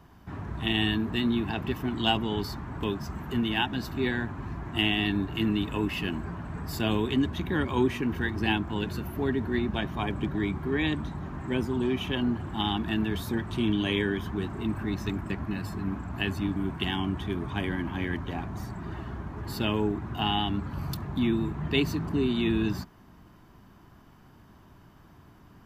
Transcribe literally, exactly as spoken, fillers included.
And then you have different levels both in the atmosphere and in the ocean. So in the particular ocean, for example, it's a four degree by five degree grid resolution, um, and there's thirteen layers with increasing thickness and as you move down to higher and higher depths. So um, you basically use